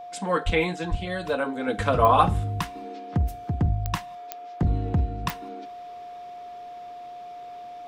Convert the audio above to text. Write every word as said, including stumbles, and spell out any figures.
There's more canes in here that I'm gonna cut off.